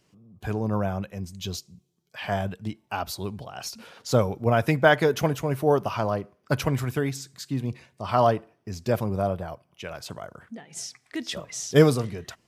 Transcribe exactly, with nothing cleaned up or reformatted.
piddling around and just had the absolute blast. So when I think back at twenty twenty-four, the highlight, uh, twenty twenty-three, excuse me, the highlight is definitely without a doubt Jedi Survivor. Nice. Good choice. So it was a good time.